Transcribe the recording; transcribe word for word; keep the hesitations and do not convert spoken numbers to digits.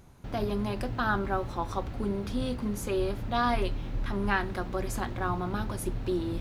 แต่ยังไงก็ตามเราขอขอบคุณที่คุณเซฟได้ทำงานกับบริษัทเรามามากกว่าสิบปี